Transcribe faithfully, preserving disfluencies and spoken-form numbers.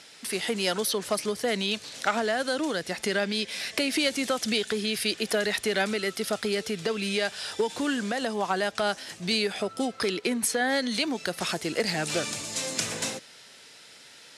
في حين ينص الفصل الثاني على ضرورة احترام كيفية تطبيقه في إطار احترام الاتفاقية الدولية وكل ما له علاقة بحقوق الإنسان لمكافحة الإرهاب.